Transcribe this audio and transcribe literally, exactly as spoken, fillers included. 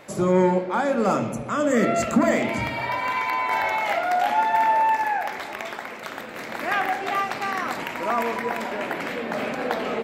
So Ireland, and it's Kuwait. Bravo Bianca! Bravo Bianca!